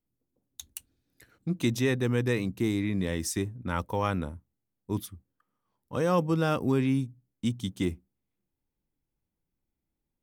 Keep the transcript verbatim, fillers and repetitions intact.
Nkeji edemede nke iri na ise na-akọwa na otu onye ọbụla nwere ikike